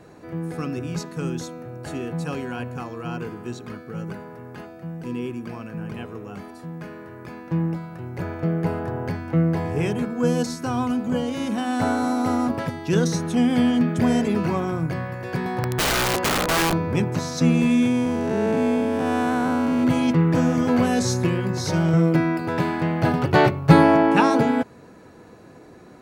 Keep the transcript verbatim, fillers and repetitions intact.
from the East Coast to Telluride, Colorado to visit my brother in eighty-one, and I never left. Headed west on a Greyhound, just turned twenty-one. Went to sea beneath the western sun.